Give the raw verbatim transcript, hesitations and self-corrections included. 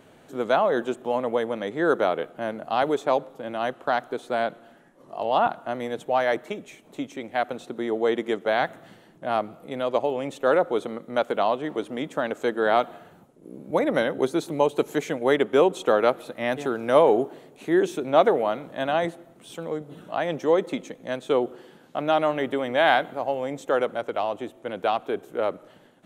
The Valley are just blown away when they hear about it. And I was helped, and I practice that a lot. I mean, it's why I teach. Teaching happens to be a way to give back. Um, you know, the whole Lean Startup was a methodology. It was me trying to figure out, wait a minute, was this the most efficient way to build startups? Answer, yeah. no. Here's another one. And I certainly, I enjoy teaching. And so I'm not only doing that, the whole Lean Startup methodology has been adopted uh,